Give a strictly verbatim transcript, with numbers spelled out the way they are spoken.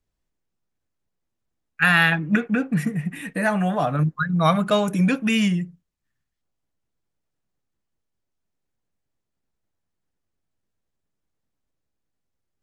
À, Đức Đức. Thế xong nó bảo là nói, nói một câu tiếng Đức đi.